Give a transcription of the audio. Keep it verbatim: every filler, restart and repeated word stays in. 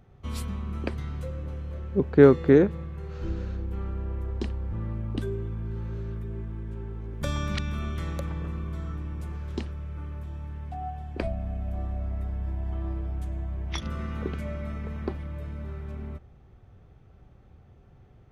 okay okay